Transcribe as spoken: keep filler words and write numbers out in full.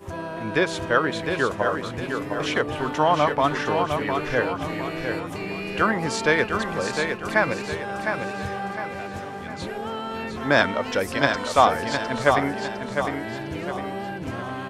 In this very secure harbor, the ships were drawn up on shore to be repaired. During his stay at this place, families, men of gigantic size and having and having